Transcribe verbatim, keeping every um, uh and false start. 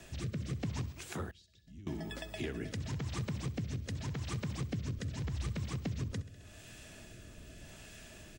First, you hear it.